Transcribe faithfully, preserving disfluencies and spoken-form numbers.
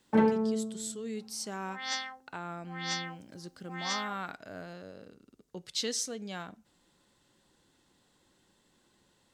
які стосуються, зокрема, обчислення